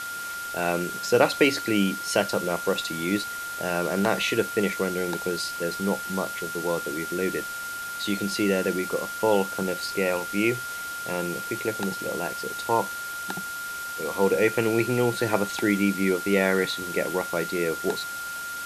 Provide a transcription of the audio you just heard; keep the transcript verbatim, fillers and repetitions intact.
Um, so that's basically set up now for us to use, um, and that should have finished rendering because there's not much of the world that we've loaded. So you can see there that we've got a full kind of scale view, and if we click on this little X at the top, we'll hold it open, and we can also have a three D view of the area so we can get a rough idea of what's